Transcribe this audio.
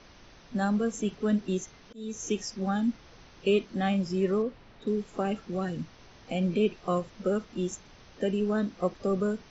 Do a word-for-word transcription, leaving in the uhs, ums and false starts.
Number sequence is T six one eight nine zero two five Y and date of birth is thirty-first October